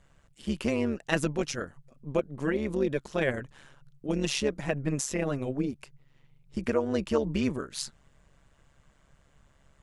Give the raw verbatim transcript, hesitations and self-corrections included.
He came as a butcher, but gravely declared, when the ship had been sailing a week, he could only kill beavers.